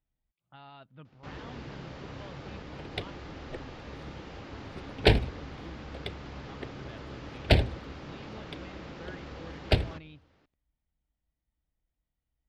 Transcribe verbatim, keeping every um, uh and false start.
Uh, the Browns and the football team will not Cleveland wins thirty-four to twenty.